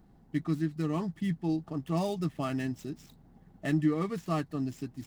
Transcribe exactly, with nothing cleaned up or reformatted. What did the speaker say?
Because if the wrong people control the finances and do oversight on the city's